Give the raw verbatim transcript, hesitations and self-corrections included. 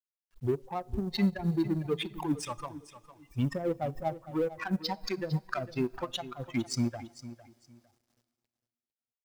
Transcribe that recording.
뇌파 통신 장비 등도 싣고 있어서 비자의 발사 후에 탄착 지점까지 포착할 수 있습니다.